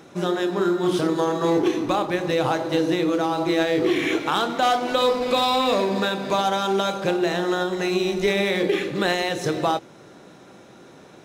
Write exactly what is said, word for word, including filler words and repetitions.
मुसलमानों बाबे दे हज जेवर आ गया है आंदा लोको मैं बारह लाख लेना नहीं जे मैं इस बाबे